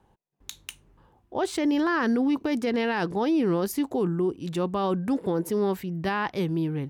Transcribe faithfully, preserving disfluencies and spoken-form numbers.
Ó ṣeni láàánú wípé General Gontariwọn kò lo ìjọba ọdún kan tí wọ́n fi dá ẹ̀mí rẹ̀